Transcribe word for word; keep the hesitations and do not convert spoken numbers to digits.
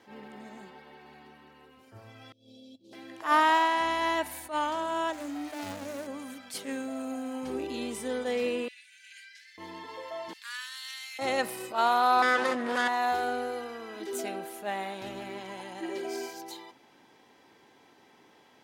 I fall in love too easily. I fall in love too fast.